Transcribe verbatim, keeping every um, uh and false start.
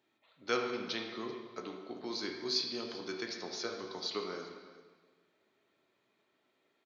Dobrin Jenko a donc composé aussi bien pour des textes en serbe qu'en slovène.